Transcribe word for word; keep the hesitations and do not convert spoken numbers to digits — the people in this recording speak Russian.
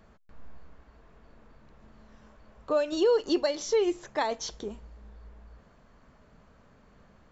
конью и большие скачки